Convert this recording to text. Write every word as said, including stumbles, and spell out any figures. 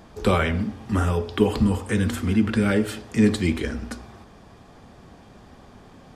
Time, maar helpt toch nog in het familiebedrijf in het weekend.